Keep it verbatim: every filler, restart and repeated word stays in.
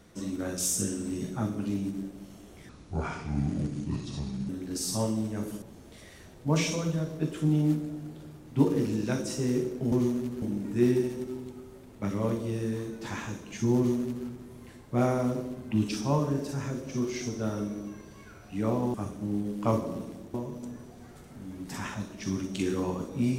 ويسر لي امری واحلل لسانی یفقهوا. ما شاید بتونیم دو علت اون عمده برای تحجر و دوچار تحجر شدن یا قبول تحجر گرایی